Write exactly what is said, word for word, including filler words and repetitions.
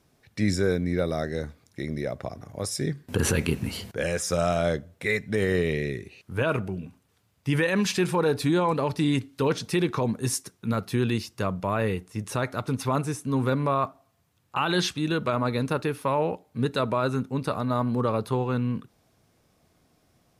diese Niederlage gegen die Japaner. Ossi? Besser geht nicht. Besser geht nicht. Werbung. Die W M steht vor der Tür und auch die Deutsche Telekom ist natürlich dabei. Sie zeigt ab dem zwanzigsten November alle Spiele bei Magenta T V. Mit dabei sind unter anderem Moderatorinnen